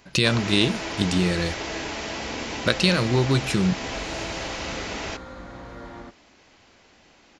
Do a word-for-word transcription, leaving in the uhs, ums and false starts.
tyengi i dyere. Latin awobi ocung